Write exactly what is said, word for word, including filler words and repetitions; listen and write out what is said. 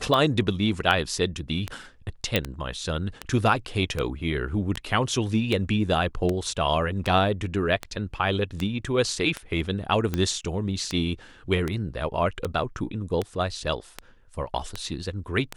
inclined to believe what I have said to thee. Attend, my son, to thy Cato here, who would counsel thee and be thy pole star and guide to direct and pilot thee to a safe haven out of this stormy sea, wherein thou art about to engulf thyself. For offices and great